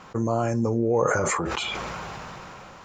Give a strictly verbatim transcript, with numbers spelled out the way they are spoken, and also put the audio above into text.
undermine the war effort.